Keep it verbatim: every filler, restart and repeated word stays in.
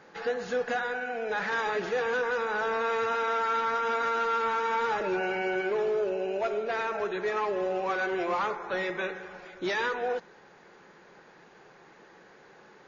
تهتز كأنها جان ولا مدبرا ولم يعقب يا موسى